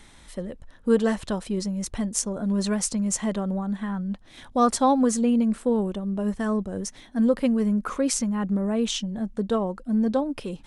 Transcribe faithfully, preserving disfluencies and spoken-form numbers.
Philip, who had left off using his pencil and was resting his head on one hand, while Tom was leaning forward on both elbows and looking with increasing admiration at the dog and the donkey.